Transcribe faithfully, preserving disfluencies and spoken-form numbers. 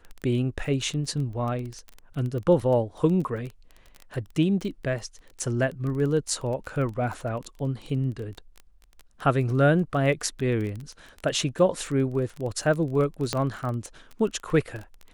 being patient and wise, and above all hungry, had deemed it best to let Marilla talk her wrath out unhindered. Having learned by experience that she got through with whatever work was on hand much quicker